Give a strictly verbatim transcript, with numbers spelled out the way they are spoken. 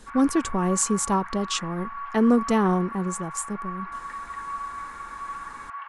Once or twice he stopped dead short and looked down at his left slipper.